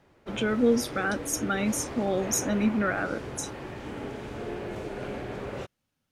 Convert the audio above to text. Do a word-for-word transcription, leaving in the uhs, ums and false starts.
Gerbils, rats, mice, holes, and even rabbits.